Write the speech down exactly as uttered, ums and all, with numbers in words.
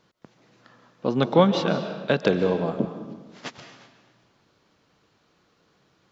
Познакомься, это Лёва.